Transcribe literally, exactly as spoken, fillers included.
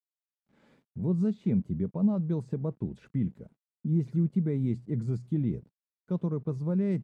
Вот зачем тебе понадобился батут, шпилька, если у тебя есть экзоскелет, который позволяет